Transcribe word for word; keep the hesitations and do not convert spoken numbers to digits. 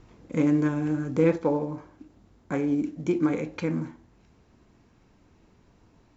and uh, therefore I did my ed chem